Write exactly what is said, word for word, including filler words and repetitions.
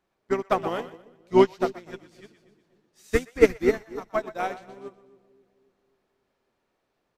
pelo tamanho, que hoje está bem reduzido, sem perder a qualidade do